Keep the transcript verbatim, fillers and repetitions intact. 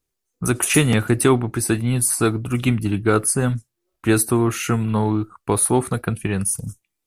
В заключение я хотел бы присоединиться к другим делегациям, приветствовавшим новых послов на Конференции.